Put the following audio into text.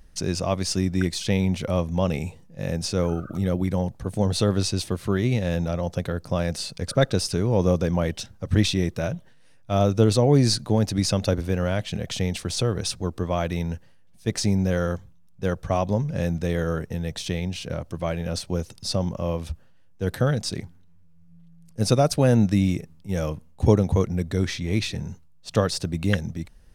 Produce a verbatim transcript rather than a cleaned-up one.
is obviously the exchange of money. And so, you know, we don't perform services for free, and I don't think our clients expect us to, although they might appreciate that. Uh, there's always going to be some type of interaction, exchange for service. We're providing, fixing their their problem, and they're in exchange uh, providing us with some of their currency. And so that's when the, you know, quote unquote negotiation starts to begin.